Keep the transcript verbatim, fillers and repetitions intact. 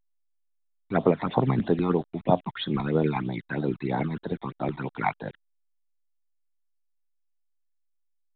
La plataforma interior ocupa aproximadament la meitat del diàmetre total del cràter.